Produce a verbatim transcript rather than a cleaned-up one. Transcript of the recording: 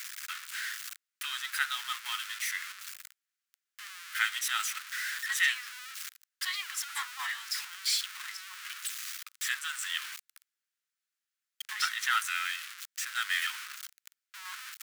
都已经看到漫画那边去了，还没下船。而且最近不是漫画又重启吗？还是又没？前阵子有，打一下子而已，现在没有了。